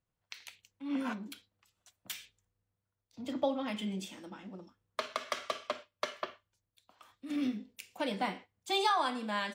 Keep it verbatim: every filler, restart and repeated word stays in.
嗯，你这个包装还值点钱的吧？哎我的妈！嗯，快点带，真要啊你们！